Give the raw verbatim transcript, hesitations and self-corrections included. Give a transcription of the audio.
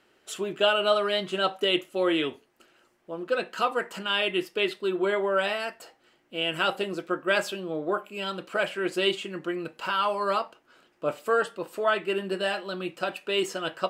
So we've got another engine update for you. What I'm going to cover tonight is basically where we're at and how things are progressing. We're working on the pressurization and bring the power up. But first, before I get into that, let me touch base on a couple